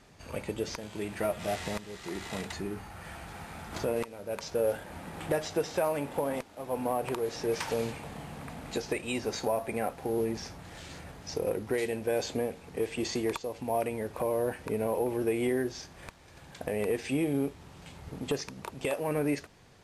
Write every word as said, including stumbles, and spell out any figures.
I could just simply drop back down to three point two. So, you know, that's the that's the selling point of a modular system, just the ease of swapping out pulleys. So a great investment if you see yourself modding your car, you know, over the years. I mean, if you just get one of these